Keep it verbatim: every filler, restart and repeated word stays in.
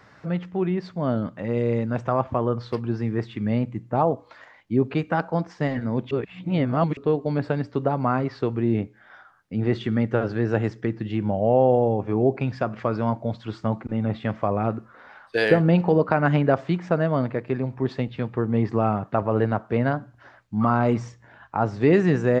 Exatamente por isso, mano. É, nós estava falando sobre os investimentos e tal. E o que está acontecendo? O tio eu estou começando a estudar mais sobre investimento, às vezes, a respeito de imóvel, ou quem sabe fazer uma construção que nem nós tínhamos falado. Certo. Também colocar na renda fixa, né, mano? Que aquele um por cento por mês lá tá valendo a pena. Mas, às vezes, é